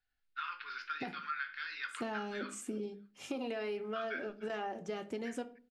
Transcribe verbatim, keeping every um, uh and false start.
No, pues está yendo mal acá y O aparte sea, feo. sí, le va a ir mal, o sea, ya tiene eso